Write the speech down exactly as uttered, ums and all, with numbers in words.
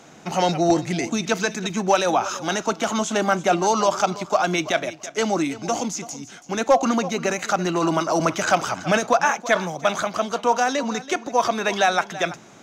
xam-xamam gu wóor gi lee kuy jëflante di ci boole wax ma ne ko Ceerno Souleymane Diallo loo xam ci ko amee diabète hémorroïde ndoxum siti mu ne kooku na ma jégg rek xam ne loolu man aw ma ci xam-xam ma ne ko ah Ceerno ban xam-xam nga toogaale mu ne képp koo xam ne dañ laa làq jant